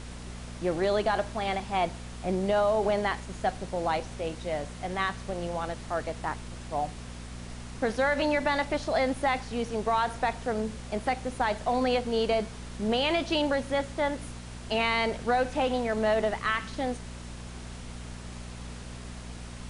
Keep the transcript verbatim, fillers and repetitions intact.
You really got to plan ahead and know when that susceptible life stage is, and that's when you want to target that control. Preserving your beneficial insects using broad-spectrum insecticides only if needed, managing resistance, and rotating your mode of actions